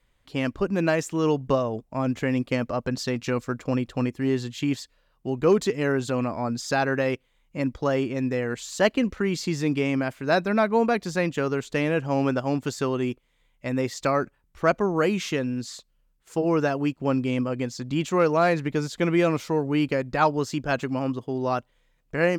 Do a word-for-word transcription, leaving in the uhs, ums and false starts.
camp, putting a nice little bow on training camp up in Saint Joe for twenty twenty-three as the Chiefs will go to Arizona on Saturday and play in their second preseason game. After that, they're not going back to Saint Joe. They're staying at home in the home facility, and they start preparations for that week one game against the Detroit Lions because it's going to be on a short week. I doubt we'll see Patrick Mahomes a whole lot. Very,